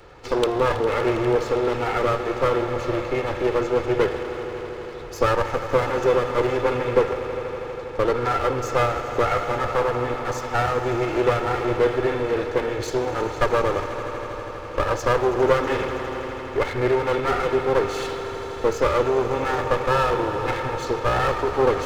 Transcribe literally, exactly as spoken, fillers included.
صلى الله عليه وسلم على قتال المشركين في غزوة بدر، صار حتى نزل قريبا من بدر، فلما أمسى بعث نفرا من أصحابه إلى ماء بدر يلتمسون الخبر له، فأصابوا غلامين يحملون الماء لقريش، فسألوهما فقالوا نحن سقاة قريش،